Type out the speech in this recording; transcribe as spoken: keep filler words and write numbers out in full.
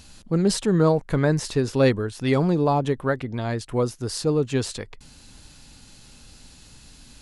When Mister Mill commenced his labors, the only logic recognized was the syllogistic.